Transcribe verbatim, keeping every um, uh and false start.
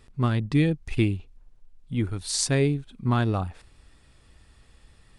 My dear P, you have saved my life.